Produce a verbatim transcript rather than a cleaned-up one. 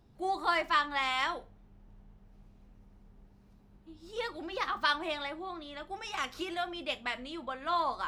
กูเคยฟังแล้วเฮียกูไม่อยากฟังเพลงอะไรพวกนี้แล้วกูไม่อยากคิดแล้วมีเด็กแบบนี้อยู่บนโลกอ่ะ